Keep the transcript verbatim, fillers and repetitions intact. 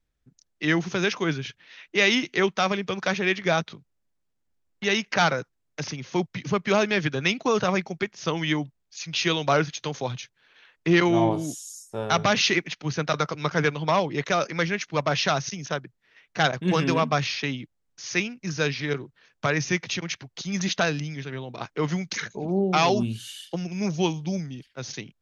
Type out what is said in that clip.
Eu fui fazer as coisas. E aí eu tava limpando caixa de areia de gato. E aí, cara, assim, foi, o pi- foi a pior da minha vida. Nem quando eu tava em competição e eu sentia lombar, eu senti tão forte. Eu Nossa. abaixei, tipo, sentado numa cadeira normal, e aquela, imagina, tipo, abaixar assim, sabe? Cara, quando eu Uhum. abaixei, sem exagero, parecia que tinham, tipo, quinze estalinhos na minha lombar. Eu vi um, al- Ui. um, num volume, assim.